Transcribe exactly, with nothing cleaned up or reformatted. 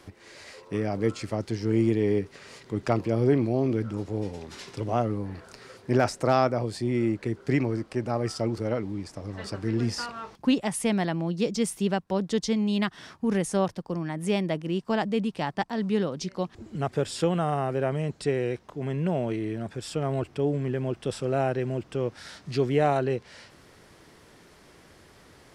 e averci fatto gioire col campionato del mondo e dopo trovarlo nella strada così, che il primo che dava il saluto era lui, è stata una cosa bellissima. Qui assieme alla moglie gestiva Poggio Cennina, un resort con un'azienda agricola dedicata al biologico. Una persona veramente come noi, una persona molto umile, molto solare, molto gioviale.